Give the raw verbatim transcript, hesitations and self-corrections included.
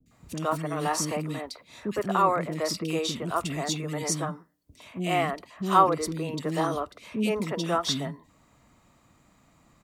Talk in our last segment with our investigation of transhumanism and how it is being developed in conjunction